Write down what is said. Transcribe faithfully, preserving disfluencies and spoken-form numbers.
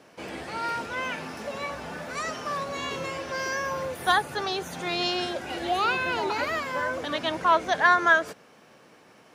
Sesame Street. Yeah, I know. And again calls it Elmo.